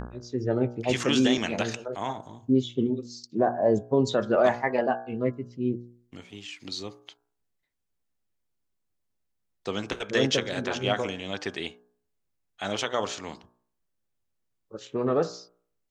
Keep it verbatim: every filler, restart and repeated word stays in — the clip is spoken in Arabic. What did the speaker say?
عكس الزمالك في في الحته فلوس دي، دايما يعني داخله. الزمالك اه اه مفيش فلوس، لا سبونسرز او اي اه حاجه، لا يونايتد فيه. مفيش بالظبط. طب انت طب بدايه انت تشجع بتشجع مين تشجيعك بقى؟ لليونايتد ايه؟ انا بشجع برشلونه. برشلونه بس؟